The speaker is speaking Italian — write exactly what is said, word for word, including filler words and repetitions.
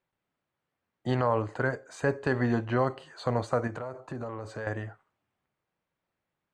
Inoltre, sette videogiochi sono stati tratti dalla serie.